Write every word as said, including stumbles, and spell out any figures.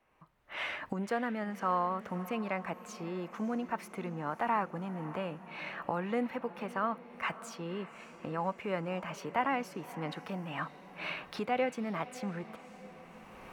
운전하면서 동생이랑 같이 굿모닝 팝스 들으며 따라하곤 했는데 얼른 회복해서 같이 영어 표현을 다시 따라할 수 있으면 좋겠네요. 기다려지는 아침 루틴.